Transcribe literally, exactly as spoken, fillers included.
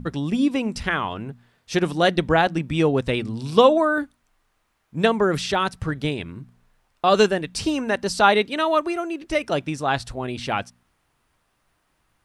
leaving town should have led to Bradley Beal with a lower number of shots per game, other than a team that decided, you know what, we don't need to take like these last twenty shots.